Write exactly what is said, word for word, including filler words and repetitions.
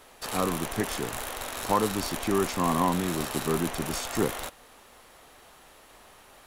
out of the picture. Part of the Securitron army was diverted to the Strip.